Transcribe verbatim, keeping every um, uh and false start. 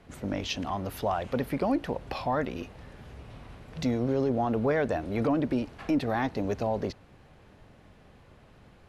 information on the fly. But if you're going to a party, do you really want to wear them? You're going to be interacting with all these